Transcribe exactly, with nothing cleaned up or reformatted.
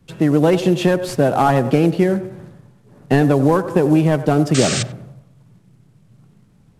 the relationships that I have gained here, and the work that we have done together.